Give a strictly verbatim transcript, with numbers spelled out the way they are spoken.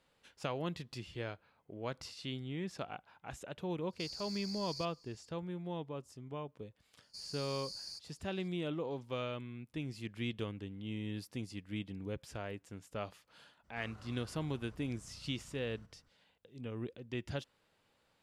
So I wanted to hear what she knew. So I, I, I told her, okay, tell me more about this. Tell me more about Zimbabwe. So she's telling me a lot of um, things you'd read on the news, things you'd read in websites and stuff. And, you know, some of the things she said, you know, they touched